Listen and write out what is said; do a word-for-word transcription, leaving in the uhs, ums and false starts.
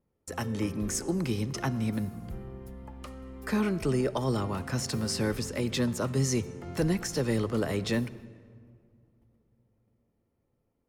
Anliegens umgehend annehmen. Currently, all our customer service agents are busy. The next available agent